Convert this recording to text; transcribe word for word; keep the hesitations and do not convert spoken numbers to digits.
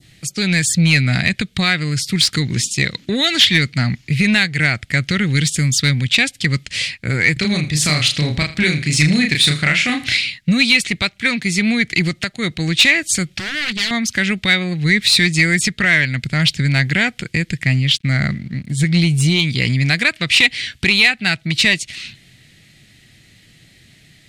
Достойная смена. Это Павел из Тульской области. Он шлет нам виноград, который вырастил на своем участке. Вот это он писал, что под пленкой зимует и все хорошо. Ну, если под пленкой зимует и вот такое получается, то я вам скажу, Павел, вы все делаете правильно, потому что виноград – это, конечно, загляденье, а не виноград. Вообще приятно отмечать